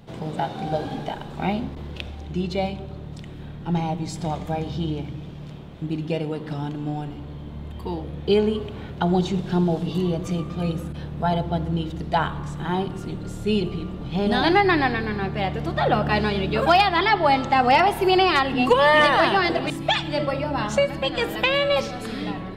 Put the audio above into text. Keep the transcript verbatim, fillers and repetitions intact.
Pulls out the loading dock, right? D J, I'm gonna have you start right here and be the getaway car in the morning. Cool. Illy, I want you to come over here and take place right up underneath the docks, alright? So you can see the people. Hey, no, no, no, no, no, no, no, espérate, tú estás loca. No, yo, yo voy a dar la vuelta, voy a ver si viene alguien. Wow. Y después yo entro, y después yo bajo. She's speaking Spanish.